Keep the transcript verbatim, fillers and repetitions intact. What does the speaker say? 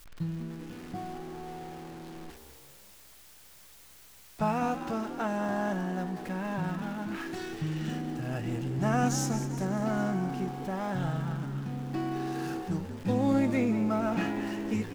Papaalam ka dahil nasaktan kita. Nooy di ma